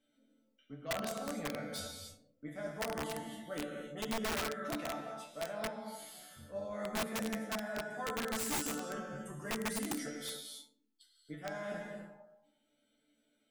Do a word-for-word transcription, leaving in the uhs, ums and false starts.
We've gone to sporting events. We've had barbecues. Wait, maybe they're cookouts, right, Alan? Or we've had partner sisterhood for great museum trips. We've had